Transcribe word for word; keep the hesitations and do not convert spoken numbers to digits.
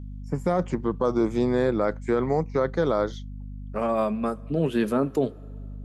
C'est ça, tu peux pas deviner. Là, actuellement, tu as quel âge? Ah, maintenant j'ai vingt ans.